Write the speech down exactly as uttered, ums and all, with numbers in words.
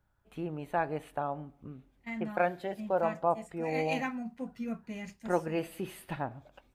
Sì, mi sa che sta un... mm, Eh che no, Francesco era un po' infatti scu- più eravamo un po' più aperto, sì. progressista.